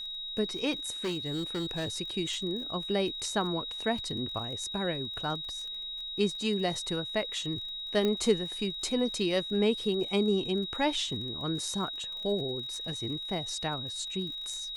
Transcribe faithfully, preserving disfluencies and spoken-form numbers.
but its freedom from persecution, of late somewhat threatened by sparrow clubs, is due less to affection than to the futility of making any impression on such hordes as infest our streets.